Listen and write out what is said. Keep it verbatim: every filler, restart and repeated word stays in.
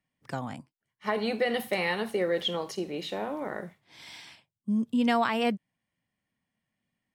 going. Had you been a fan of the original T V show or? You know, I had